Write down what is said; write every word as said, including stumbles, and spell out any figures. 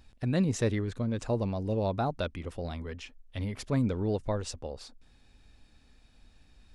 And then he said he was going to tell them a little about that beautiful language, and he explained the rule of participles.